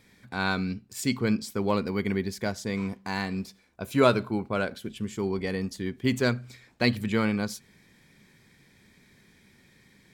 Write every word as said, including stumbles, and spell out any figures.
um, Sequence, the wallet that we're going to be discussing, and a few other cool products, which I'm sure we'll get into. Peter, thank you for joining us.